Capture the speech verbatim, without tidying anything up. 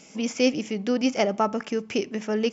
be safe if you do this at a barbecue pit with a liquid